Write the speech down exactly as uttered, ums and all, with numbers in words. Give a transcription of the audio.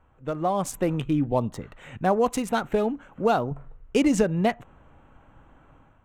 The Last Thing He Wanted. Now, what is that film? Well, it is a Netflix